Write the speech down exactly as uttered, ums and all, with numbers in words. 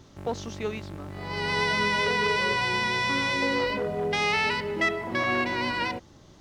pel socialisme.